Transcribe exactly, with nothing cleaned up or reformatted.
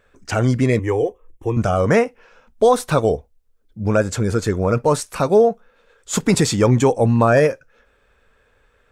장희빈의 묘 본 다음에 버스 타고 문화재청에서 제공하는 버스 타고 숙빈채 씨 영조 엄마의